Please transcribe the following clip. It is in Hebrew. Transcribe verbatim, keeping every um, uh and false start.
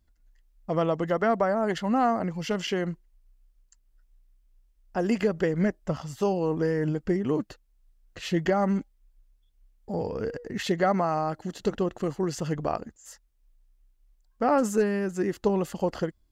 אבל לגבי הבעיה הראשונה, אני חושב שהליגה באמת תחזור לפעילות, כשגם, או, שגם הקבוצות הגדולות כבר יוכלו לשחק בארץ. ואז זה יפתור לפחות חלק